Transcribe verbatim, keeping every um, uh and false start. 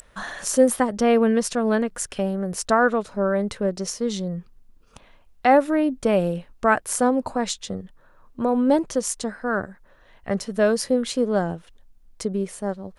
since that day when Mister Lennox came and startled her into a decision. Every day brought some question, momentous to her and to those whom she loved, to be settled.